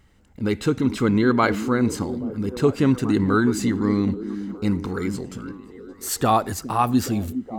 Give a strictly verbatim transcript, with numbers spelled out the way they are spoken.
And they took him to a nearby friend's home, and they took him to the emergency room in Brazelton. Scott is obviously